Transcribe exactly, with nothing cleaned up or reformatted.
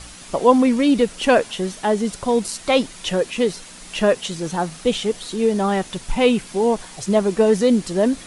But when we read of churches as is called state churches, churches as have bishops you and I have to pay for, as never goes into them,